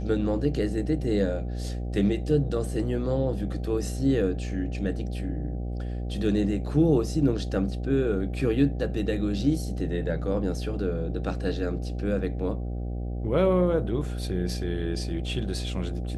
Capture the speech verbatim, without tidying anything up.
Je me demandais quelles étaient tes, heu, tes méthodes d'enseignement, vu que toi aussi, heu, tu tu m'as dit que tu tu donnais des cours aussi, donc j'étais un petit peu, heu, curieux de ta pédagogie, si tu étais d'accord bien sûr de de partager un petit peu avec moi? Ouais, ouais, ouais, de ouf, c'est c'est c'est utile de s'échanger des petites